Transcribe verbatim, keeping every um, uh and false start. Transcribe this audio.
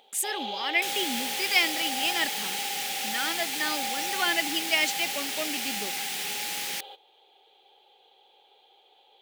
Sir, warranty ಮುಗ್ದಿದೆ ಅಂದ್ರೆ ಏನರ್ಥ? ನಾನದ್ನ ಒಂದು ವಾರದ ಹಿಂದೆ ಅಷ್ಟೇ ಕೊಂಡ್ಕೊಂಡಿದ್ದು.